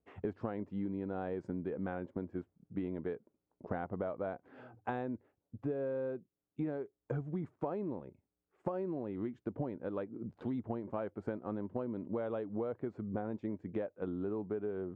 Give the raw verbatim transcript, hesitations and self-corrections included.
is trying to unionize, and the management is being a bit crap about that. And the, you know, have we finally, finally reached the point at like three point five percent unemployment where like workers are managing to get a little bit of